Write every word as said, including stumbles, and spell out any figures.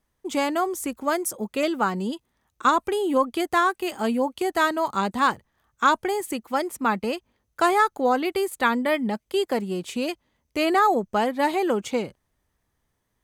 GNOME sequence ઉકેલવાની, આપણી યોગ્યતા કે અયોગ્યતાનો આધાર, આપણે સિકવન્સ માટે, કયા ક્વોલિટી સ્ટાન્ડર્ડ નક્કી કરીએ છીએ, તેના ઉપર રહેલો છે.